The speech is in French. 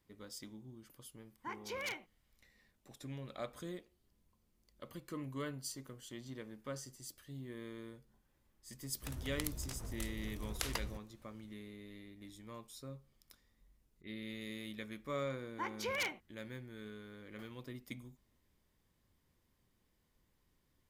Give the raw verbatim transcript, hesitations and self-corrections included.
et bah c'est Goku, je pense même pour, euh, pour tout le monde. Après, après comme Gohan, tu sais, comme je te l'ai dit, il avait pas cet esprit, euh, cet esprit guerrier, tu sais, c'était, bon, soit il a grandi parmi les, les humains, tout ça, et il avait pas euh, la même, euh, la même mentalité que Goku.